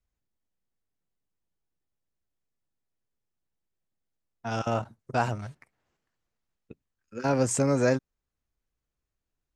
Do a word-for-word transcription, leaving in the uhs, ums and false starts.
اه فاهمك. لا بس انا زعلت.